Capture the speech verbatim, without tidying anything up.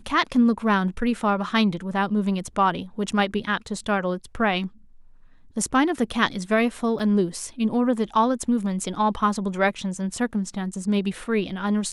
The cat can look round pretty far behind it without moving its body, which might be apt to startle its prey. The spine of the cat is very full and loose, in order that all its movements in all possible directions and circumstances may be free and unrestricted.